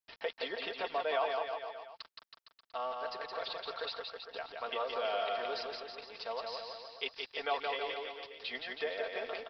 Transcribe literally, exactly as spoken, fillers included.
Hey, do your kids have Monday off? Uh, that's a good question for Chris. Yeah, my love, uh, if you're listening, can you tell us? It's M L K Junior Day, I think.